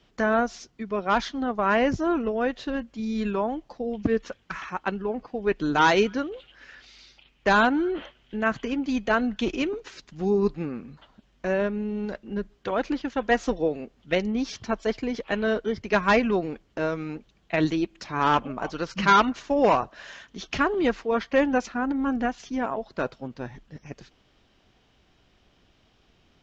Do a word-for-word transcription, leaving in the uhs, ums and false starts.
dass überraschenderweise Leute, die Long-Covid, an Long-Covid leiden, dann, nachdem die dann geimpft wurden, ähm, eine deutliche Verbesserung, wenn nicht tatsächlich eine richtige Heilung ähm, erlebt haben. Also das kam vor. Ich kann mir vorstellen, dass Hahnemann das hier auch darunter hätte.